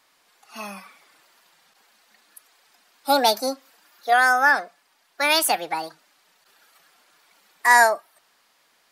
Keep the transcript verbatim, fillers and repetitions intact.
Hey, Mikey. You're all alone. Where is everybody? Oh,